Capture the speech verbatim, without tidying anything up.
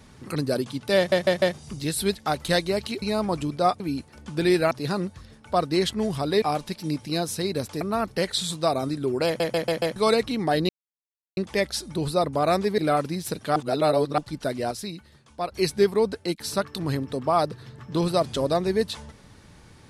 ਜਾਰੀ ਕੀਤਾ ਹੈ, ਜਿਸ ਵਿੱਚ ਆਖਿਆ ਗਿਆ ਕਿ ਮੌਜੂਦਾ ਵੀ ਦਲੇਰਾਂ ਤੇ ਹਨ, ਪਰ ਦੇਸ਼ ਨੂੰ ਹਾਲੇ ਆਰਥਿਕ ਨੀਤੀਆਂ ਸਹੀ ਰਸਤੇ ਨਾ ਟੈਕਸ ਸੁਧਾਰਾਂ ਦੀ ਲੋੜ ਹੈ। ਗੌਰ ਕਿ ਮਾਈਨਿੰਗ ਟੈਕਸ ਦੋ ਹਜ਼ਾਰ ਬਾਰਾਂ ਦੇ ਵਿੱਚ ਲਾੜ ਦੀ ਸਰਕਾਰ ਗੱਲ ਕੀਤਾ ਗਿਆ ਸੀ, ਪਰ ਇਸ ਦੇ ਵਿਰੁੱਧ ਇੱਕ ਸਖਤ ਮੁਹਿੰਮ ਤੋਂ ਬਾਅਦ ਦੋ ਹਜ਼ਾਰ ਚੌਦਾਂ ਦੇ ਵਿੱਚ